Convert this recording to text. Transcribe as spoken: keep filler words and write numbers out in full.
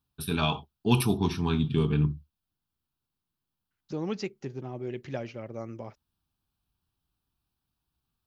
Mesela o çok hoşuma gidiyor benim. Canımı çektirdin abi böyle plajlardan bah.